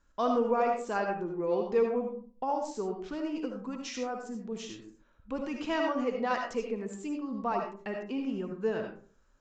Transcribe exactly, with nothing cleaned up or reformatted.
On the right side of the road there were also plenty of good shrubs and bushes, but the camel had not taken a single bite at any of them.